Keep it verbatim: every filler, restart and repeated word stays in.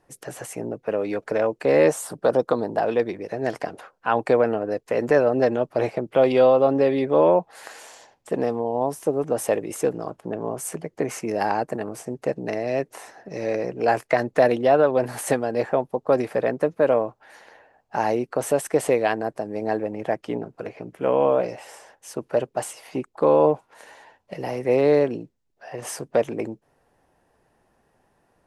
estás haciendo, pero yo creo que es súper recomendable vivir en el campo. Aunque bueno, depende de dónde, ¿no? Por ejemplo, yo donde vivo tenemos todos los servicios, ¿no? Tenemos electricidad, tenemos internet, eh, el alcantarillado, bueno, se maneja un poco diferente, pero hay cosas que se gana también al venir aquí, ¿no? Por ejemplo, es súper pacífico, el aire el- es súper limpio.